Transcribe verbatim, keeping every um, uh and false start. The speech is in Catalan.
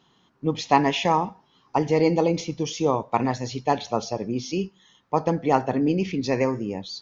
No obstant això, el gerent de la institució, per necessitats del servici, pot ampliar el termini fins a deu dies.